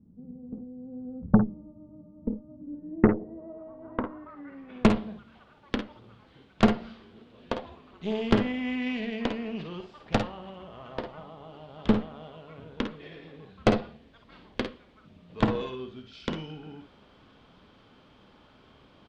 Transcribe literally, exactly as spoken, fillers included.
In the sky, does it show